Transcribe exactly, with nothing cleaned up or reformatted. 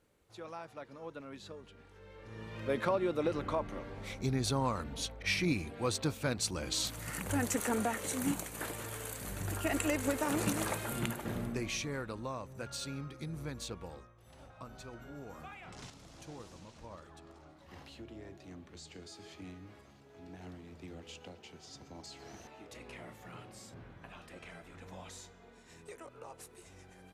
It's your life like an ordinary soldier. They call you the little corporal. In his arms, she was defenseless. Can't you come back to me? I can't live without you. They shared a love that seemed invincible until war tore them apart. Repudiate the Empress Josephine and marry the Archduchess of Austria. You take care of France, and I'll take care of your divorce. You don't love me.